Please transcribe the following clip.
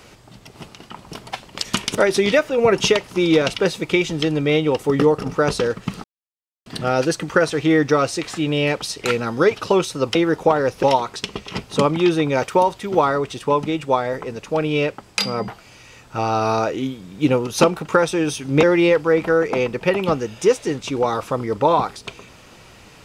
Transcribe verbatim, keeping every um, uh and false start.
Alright, so you definitely want to check the uh, specifications in the manual for your compressor. Uh, this compressor here draws sixteen amps, and I'm right close to the they require box. So I'm using a twelve two wire, which is twelve gauge wire, in the twenty amp. Um, uh, you know, some compressors thirty amp breaker, and depending on the distance you are from your box,